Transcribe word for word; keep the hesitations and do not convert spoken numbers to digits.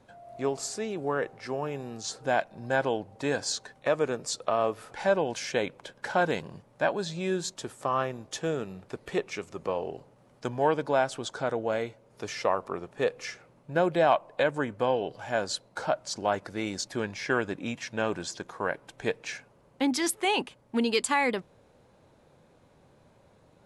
You'll see where it joins that metal disc evidence of pedal-shaped cutting. That was used to fine-tune the pitch of the bowl. The more the glass was cut away, the sharper the pitch. No doubt every bowl has cuts like these to ensure that each note is the correct pitch. And just think, when you get tired of